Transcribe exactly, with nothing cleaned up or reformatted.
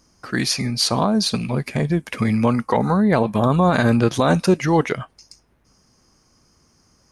increasing in size and located between Montgomery, Alabama and Atlanta, Georgia.